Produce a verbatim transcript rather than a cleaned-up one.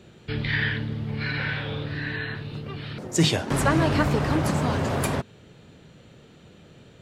Sicher. Zweimal Kaffee, komm sofort.